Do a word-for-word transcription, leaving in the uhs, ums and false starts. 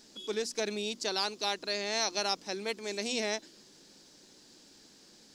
पुलिसकर्मी चालान काट रहे हैं। अगर आप हेलमेट में नहीं हैं